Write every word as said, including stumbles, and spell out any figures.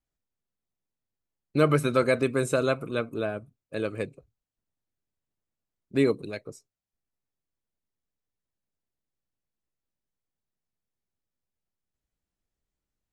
No, pues te toca a ti pensar la, la, la- el objeto. Digo, pues la cosa.